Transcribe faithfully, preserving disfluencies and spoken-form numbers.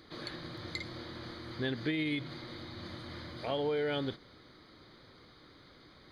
and then a bead all the way around the